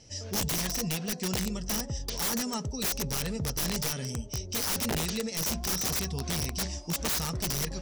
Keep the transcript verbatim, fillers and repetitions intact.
वो जहर से नेवला क्यों नहीं मरता है? तो आज हम आपको इसके बारे में बताने जा रहे हैं कि आखिर नेवले में ऐसी क्या खासियत होती है कि उस पर सांप के जहर का